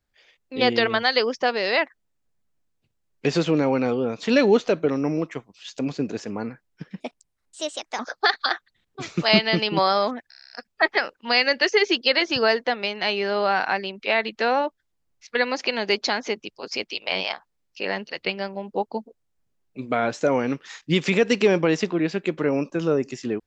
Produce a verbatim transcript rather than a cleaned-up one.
Y a tu Y hermana le gusta beber. esa es una buena duda. Sí le gusta, pero no mucho. Estamos entre semana. Sí, es cierto. Bueno, ni modo. Bueno, entonces si quieres igual también ayudo a, a limpiar y todo. Esperemos que nos dé chance tipo siete y media, que la entretengan un poco. Va, está bueno. Y fíjate que me parece curioso que preguntes lo de que si le